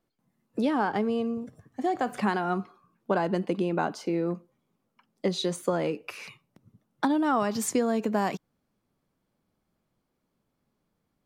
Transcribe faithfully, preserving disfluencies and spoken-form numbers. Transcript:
Yeah, I mean, I feel like that's kind of what I've been thinking about too. It's just like, I don't know, I just feel like that